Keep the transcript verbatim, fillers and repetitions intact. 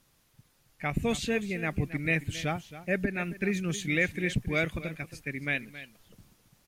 Καθώς έβγαινε από την αίθουσα, έμπαιναν τρεις νοσηλεύτριες που έρχονταν καθυστερημένες.